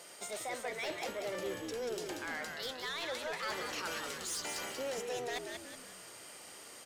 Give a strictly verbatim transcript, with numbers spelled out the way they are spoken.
December ninth, I'm going to be doing our day nine of our album covers. Tuesday night.